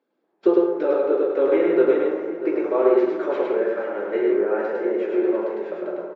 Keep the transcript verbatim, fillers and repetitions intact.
So the, the, the, the main, the main thing about it is because of the refinery, they realize that they should do a lot of different